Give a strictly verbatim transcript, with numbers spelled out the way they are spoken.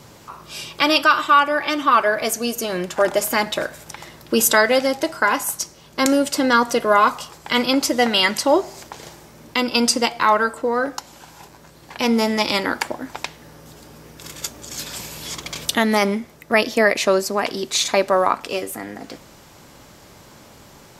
And it got hotter and hotter as we zoomed toward the center. We started at the crust and moved to melted rock and into the mantle and into the outer core and then the inner core. And then right here it shows what each type of rock is in the